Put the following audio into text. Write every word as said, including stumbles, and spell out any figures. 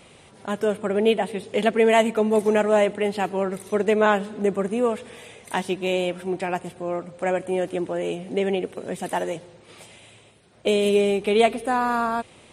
a todos por venir. Es la primera vez que convoco una rueda de prensa por, por temas deportivos, así que pues, muchas gracias por, por haber tenido tiempo de, de venir esta tarde. Eh, quería que esta